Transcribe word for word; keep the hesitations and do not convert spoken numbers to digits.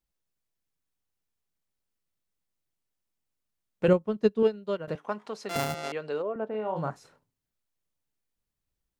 Pero ponte tú en dólares, ¿cuánto sería? ¿Un millón de dólares o más?